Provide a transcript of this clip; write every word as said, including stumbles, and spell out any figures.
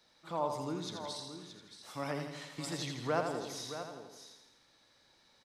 calls losers, right? He says, you rebels.